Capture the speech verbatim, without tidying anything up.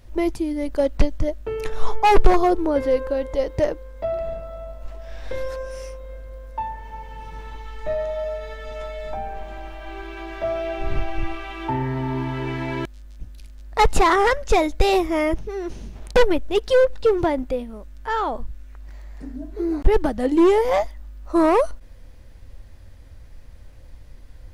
में चीजें करते थे और बहुत मजे करते थे। अच्छा हम चलते हैं। तुम इतने क्यूट क्यों बनते हो? आओ। फिर बदल लिए हैं? हाँ